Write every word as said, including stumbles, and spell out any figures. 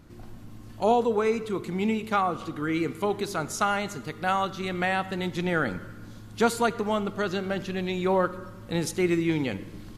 all the way to a community college degree and focus on science and technology and math and engineering, just like the one the President mentioned in New York in his State of the Union.